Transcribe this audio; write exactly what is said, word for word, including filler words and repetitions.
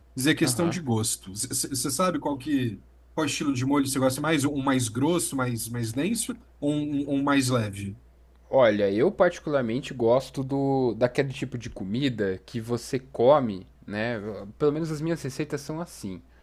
Dizer questão de Aham. gosto. Você sabe qual que, qual estilo de molho você gosta mais? Um mais grosso, mais, mais denso, ou um, um mais leve? Olha, eu particularmente gosto do daquele tipo de comida que você come, né? Pelo menos as minhas receitas são assim.